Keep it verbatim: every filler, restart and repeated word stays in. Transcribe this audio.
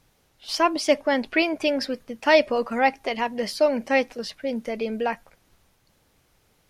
Subsequent printings with the typo corrected have the song titles printed in black.